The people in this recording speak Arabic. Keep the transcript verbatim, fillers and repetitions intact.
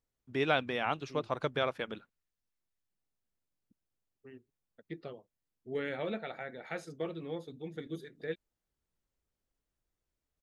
بيلعب بي- عنده شويه مم. حركات بيعرف يعملها. مم. اكيد طبعا. وهقول لك على حاجه، حاسس برضو ان هو في الجون في الجزء الثالث